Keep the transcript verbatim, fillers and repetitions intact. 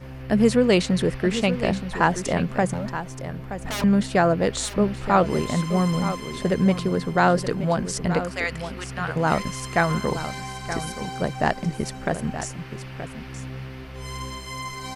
of his relations with Grushenka, past and present. And Mushyalovich spoke proudly and warmly, so that Mitya was roused at once and declared that he would not allow the scoundrel to speak like that in his presence.